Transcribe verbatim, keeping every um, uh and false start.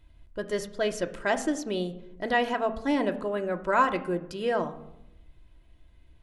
But this place oppresses me, and I have a plan of going abroad a good deal."